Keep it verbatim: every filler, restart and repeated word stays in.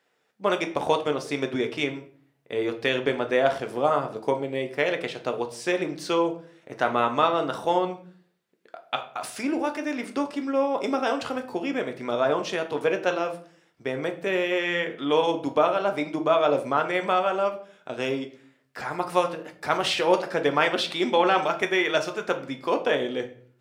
בוא נגיד פחות בנושאים מדויקים, יותר במדעי החברה וכל מיני כאלה, כשאתה רוצה למצוא את המאמר הנכון, אפילו רק כדי לבדוק אם לא, אם הרעיון שלך מקורי באמת, אם הרעיון שאת עובדת עליו באמת לא דובר עליו, ואם דובר עליו, מה נאמר עליו, הרי כמה כבר, כמה שעות אקדמיים משקיעים בעולם רק כדי לעשות את הבדיקות האלה.